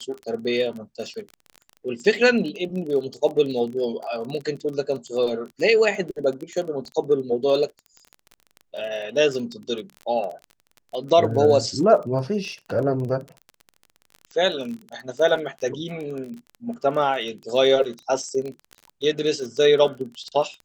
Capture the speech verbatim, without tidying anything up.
سوء تربيه منتشر، والفكره ان الابن بيبقى متقبل الموضوع. ممكن تقول ده كان صغير، تلاقي واحد بيبقى كبير شويه متقبل الموضوع، يقول لك آه لازم تتضرب. اه الضرب هو آه لا السيستم. مفيش الكلام ده. فعلا احنا فعلا محتاجين مجتمع يتغير يتحسن، يدرس ازاي يربي صح